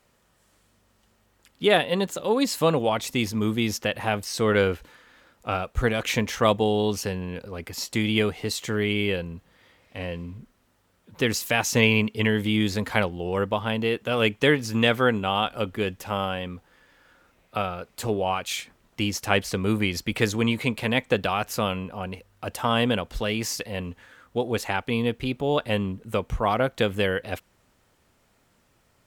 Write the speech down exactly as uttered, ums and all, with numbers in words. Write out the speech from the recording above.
Yeah, and it's always fun to watch these movies that have sort of uh, production troubles and like a studio history, and and there's fascinating interviews and kind of lore behind it. That like there's never not a good time uh, to watch these types of movies, because when you can connect the dots on on a time and a place and what was happening to people and the product of their